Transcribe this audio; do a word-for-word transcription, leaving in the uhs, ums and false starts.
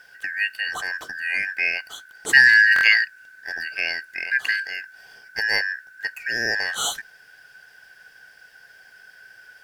And then the